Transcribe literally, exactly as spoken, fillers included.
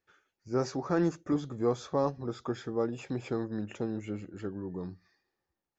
"Zasłuchani w plusk wiosła, rozkoszowaliśmy się w milczeniu żeglugą."